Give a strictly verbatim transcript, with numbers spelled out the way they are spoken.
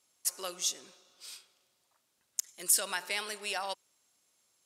explosion. And so my family, we all